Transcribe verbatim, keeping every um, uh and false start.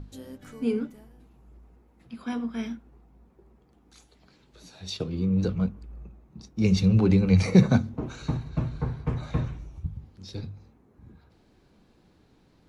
你呢？你坏不坏呀？不是小姨，你怎么阴晴不定的？你这。